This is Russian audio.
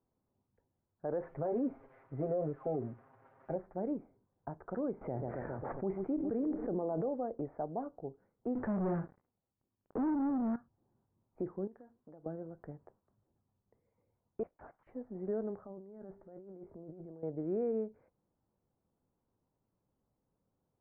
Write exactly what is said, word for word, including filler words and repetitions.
Растворись, зеленый холм, растворись, откройся, пусти принца молодого и собаку, и коня, и меня, тихонько добавила Кэт. И тотчас в зеленом холме растворились невидимые двери,